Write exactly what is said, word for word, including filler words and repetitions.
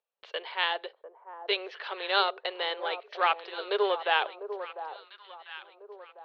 and had things coming up, and then like dropped in the middle of that